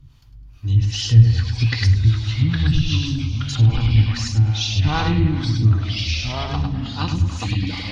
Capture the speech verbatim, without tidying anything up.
нийслэл хөдөлгөөний цогцлог шарын шарын